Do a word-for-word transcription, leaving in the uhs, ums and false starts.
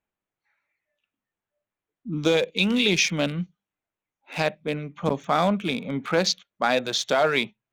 The Englishman had been profoundly impressed by the story.